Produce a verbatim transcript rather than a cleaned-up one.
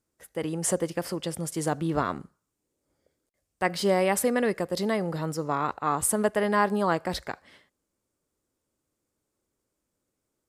kterým se teďka v současnosti zabývám. Takže já se jmenuji Kateřina Junghanzová a jsem veterinární lékařka.